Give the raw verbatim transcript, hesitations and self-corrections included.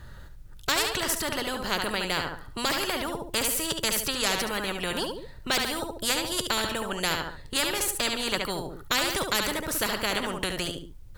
I క్లస్టర్లలో భాగమైన మహిళలు SC ST యాజమాన్యంలోని మరియు ఎన్ఈఆర్లో ఉన్న ఎంఎస్ఎంఈలకు ఐదు అదనపు సహకారం ఉంటుంది.